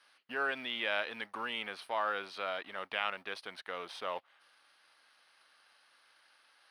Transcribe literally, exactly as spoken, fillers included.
you're in the uh, in the green as far as uh, you know down and distance goes. So